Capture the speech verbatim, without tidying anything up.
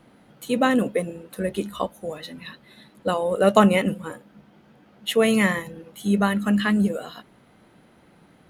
ที่บ้านหนูเป็นธุรกิจครอบครัวใช่ไหมคะแล้วแล้วตอนเนี้ยหนูอะช่วยงานที่บ้านค่อนข้างเยอะอะค่ะ